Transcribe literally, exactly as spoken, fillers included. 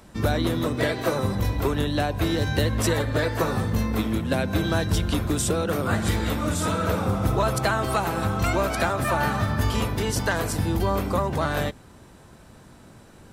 báyé mo kẹ́kọ̀ọ́ orin làbí ẹ̀tẹ́ tí ẹgbẹ́ kan ìlú làbí májíkì kò sọ̀rọ̀. What can far, what can far, keep distance if you wan come wine.